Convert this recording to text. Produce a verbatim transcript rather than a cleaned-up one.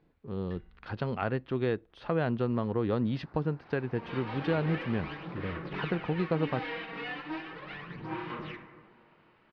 어, 가장 아래쪽에 사회안전망으로 연 이십 퍼센트짜리 대출을 무제한 해주면 네, 다들 거기 가서 받